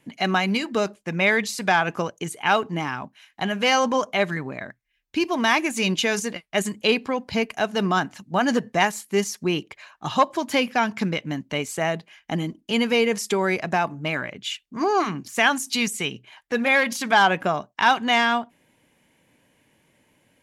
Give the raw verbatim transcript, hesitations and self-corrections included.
And my new book, The Marriage Sabbatical, is out now and available everywhere. People magazine chose it as an April pick of the month, one of the best this week. A hopeful take on commitment, they said, and an innovative story about marriage. Mmm, sounds juicy. The Marriage Sabbatical, out now.